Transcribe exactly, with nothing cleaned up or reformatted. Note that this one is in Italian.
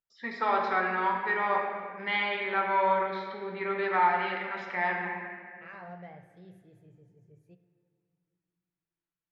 Sui social no, però mail, lavoro, studi, robe varie, è uno schermo. Ah, vabbè, sì, sì, sì, sì, sì, sì, sì.